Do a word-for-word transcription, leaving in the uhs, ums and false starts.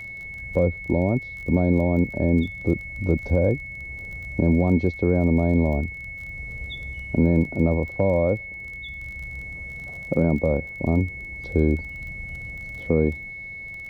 both lines, the main line and the, the tag, and one just around the main line, and then another five around both. One, two, three,